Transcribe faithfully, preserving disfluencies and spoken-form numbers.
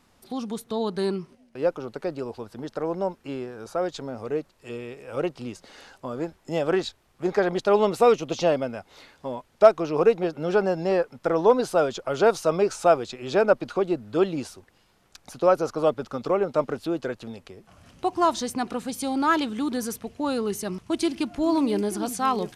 службу сто один. Я кажу, таке діло, хлопці, між Травуном і Савичами горить, е, горить ліс. О, він, ні, горить, він каже, між Травуном і Савичем, уточняє мене. О, так, кажу, горить, ну, вже не, не Травуном і Савичем, а вже в самих Савичах, і вже на підході до лісу. Ситуація, сказав, під контролем, там працюють рятівники. Поклавшись на професіоналів, люди заспокоїлися. От тільки полум'я не згасало.